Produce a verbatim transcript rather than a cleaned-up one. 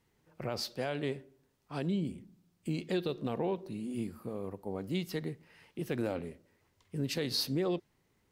распяли они, и этот народ, и их руководители, и так далее. И начали смело